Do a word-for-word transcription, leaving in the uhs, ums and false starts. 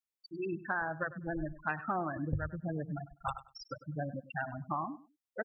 We have Representative Kai Holland, Representative Mike Cox, Representative Carolyn Hall,